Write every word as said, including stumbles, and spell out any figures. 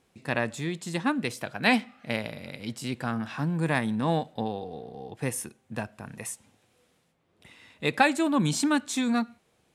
からじゅういちじはんでしたかね、えー、いちじかんはんぐらいのフェスだったんです。えー、会場の三島中学